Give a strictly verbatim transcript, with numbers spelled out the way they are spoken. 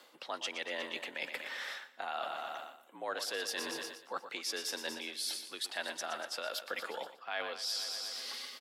plunging it in. You can make uh, mortises and work pieces and then use loose tenons on it. So that was pretty cool. I was